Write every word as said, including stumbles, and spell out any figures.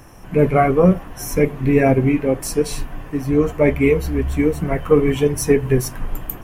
The driver setdrv dot sys is used by games which use Macrovision SafeDisc.